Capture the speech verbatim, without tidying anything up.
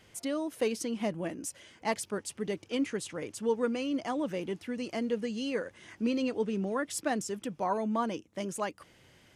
still facing headwinds. Experts predict interest rates will remain elevated through the end of the year, meaning it will be more expensive to borrow money. Things like